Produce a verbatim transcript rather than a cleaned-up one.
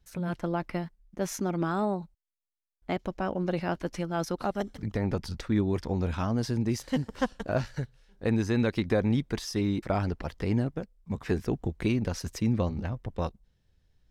laten lakken. Dat is normaal. Hey, papa ondergaat het helaas ook af en toe. Ik denk dat het goede woord ondergaan is in die zin. uh, in de zin dat ik daar niet per se vragende partij naar ben. Maar ik vind het ook oké okay dat ze het zien van, ja, papa